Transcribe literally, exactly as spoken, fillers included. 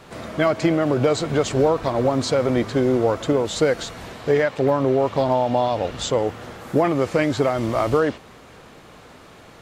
Now a team member doesn't just work on a one seventy-two or a two oh six, they have to learn to work on all models. So one of the things that I'm uh, very